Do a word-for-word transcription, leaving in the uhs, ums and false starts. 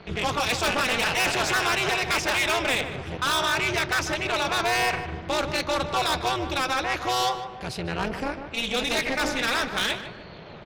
Ojo, eso es amarilla, eso es amarilla de Casemiro, hombre. Amarilla Casemiro la va a ver porque cortó la contra de Alejo. Casi naranja. Y yo diría que casi naranja, ¿eh?